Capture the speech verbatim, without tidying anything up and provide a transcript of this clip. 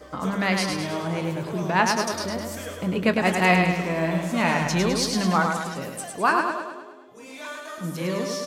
Een ander meisje die al een hele goede baas had gezet. En ik heb uiteindelijk uh, ja, Jills in de markt gezet. Wauw! Jills.